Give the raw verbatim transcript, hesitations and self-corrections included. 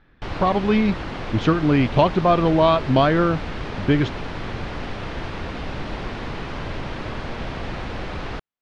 Probably, we certainly talked about it a lot. Meyer, biggest